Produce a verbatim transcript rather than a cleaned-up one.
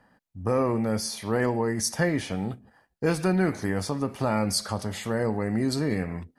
Bowness railway station is the nucleus of the planned Scottish Railway Museum.